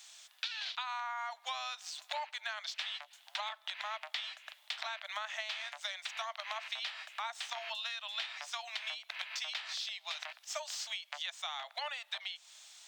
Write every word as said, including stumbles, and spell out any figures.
I was walking down the street, rocking my beat, clapping my hands and stomping my feet. I saw a little lady so neat and petite. She was so sweet, yes, I wanted to meet.